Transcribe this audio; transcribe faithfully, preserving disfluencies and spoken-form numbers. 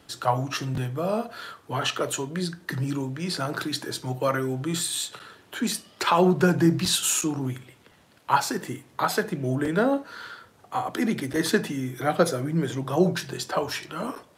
გაუჩნდება ვაჟკაცობის, გმირობის, ან ქრისტეს მოყარეობის თვის თავდადების სურვილი. ასეთი, ასეთი მოვლენა, პირიქით, ესეთი რაღაცა ვინმეს რომ გაუჩნდეს თავში რა.